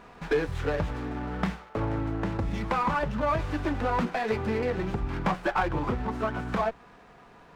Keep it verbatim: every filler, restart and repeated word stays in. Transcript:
befreit. Die Wahrheit leuchtet im blauen L E D-Licht. Aus der Algorithmus sagt es frei.